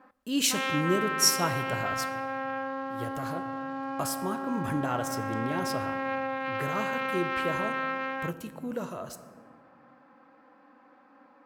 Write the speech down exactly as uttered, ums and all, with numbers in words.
ईषत् निरुत्साहितः अस्मि, यतः अस्माकं भण्डारस्य विन्यासः ग्राहकेभ्यः प्रतिकूलः अस्ति।